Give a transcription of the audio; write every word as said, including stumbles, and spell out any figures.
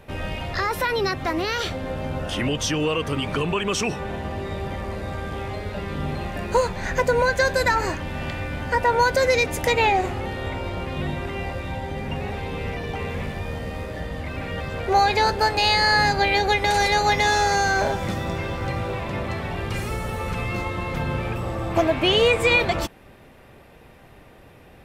朝になったね。気持ちを新たに頑張りましょう。あ、あともうちょっとだ。あともうちょっとで作る。もうちょっとね。ぐるぐるぐるぐる。この ビージーエム